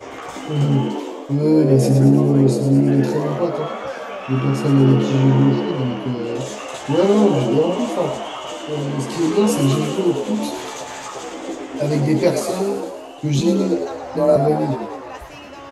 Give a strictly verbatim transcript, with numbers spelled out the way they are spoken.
Mhm. Ouais, bah, ses animaux, ses animaux très bons potes, hein. Les personnes avec qui j'ai joué, donc euh, ouais, non, bah, et en plus, enfin, euh, ce qui est bien, c'est que j'ai joué au foot avec des personnes que j'aimais dans la vraie vie.